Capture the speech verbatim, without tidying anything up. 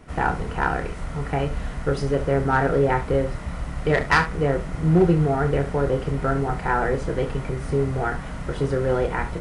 thousand calories, okay? Versus if they're moderately active, they're act they're moving more, therefore they can burn more calories, so they can consume more, versus a really active